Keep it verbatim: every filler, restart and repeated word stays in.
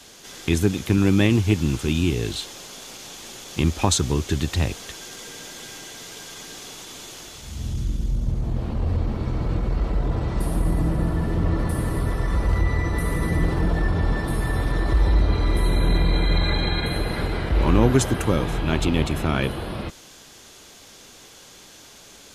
is that it can remain hidden for years, impossible to detect. On August the twelfth, nineteen eighty-five,